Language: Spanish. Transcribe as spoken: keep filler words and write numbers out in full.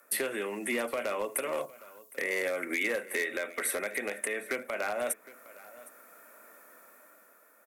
de un día para otro, eh, olvídate, la persona que no esté preparada